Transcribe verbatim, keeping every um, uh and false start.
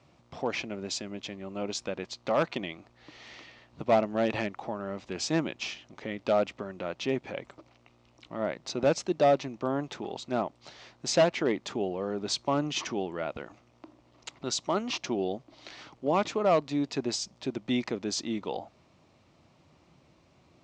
portion of this image, and you'll notice that it's darkening the bottom right hand corner of this image. Okay, dodge burn dot J P G. Alright, so that's the dodge and burn tools. Now, the saturate tool, or the sponge tool rather. The sponge tool, watch what I'll do to this to the beak of this eagle.